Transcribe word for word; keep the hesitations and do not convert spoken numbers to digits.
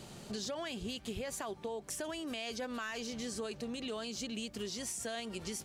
João Henrique ressaltou que são em média mais de dezoito milhões de litros de sangue